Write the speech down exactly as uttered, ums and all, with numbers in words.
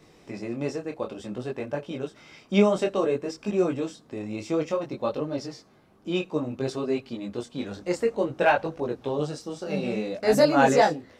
de seis meses de cuatrocientos setenta kilos y once toretes criollos de dieciocho a veinticuatro meses y con un peso de quinientos kilos. Este contrato por todos estos eh, es animales, el inicial.